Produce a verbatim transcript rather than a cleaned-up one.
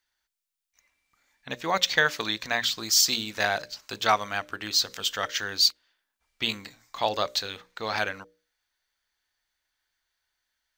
And if you watch carefully, you can actually see that the Java MapReduce infrastructure is being called up to go ahead and